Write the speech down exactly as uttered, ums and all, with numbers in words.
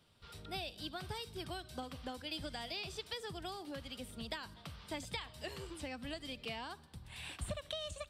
네, 이번 타이틀곡 너, 너그리고 나를 십 배속으로 보여드리겠습니다. 자, 시작! 제가 불러드릴게요. 새롭게 시작!